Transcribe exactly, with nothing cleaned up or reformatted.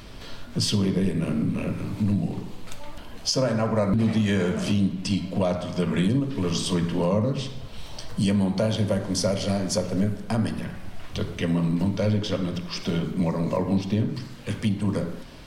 sua ideia no, no, no muro. Será inaugurado no dia vinte e quatro de abril, pelas dezoito horas, e a montagem vai começar já exatamente amanhã. Portanto, que é uma montagem que geralmente custa, demora alguns tempos. A pintura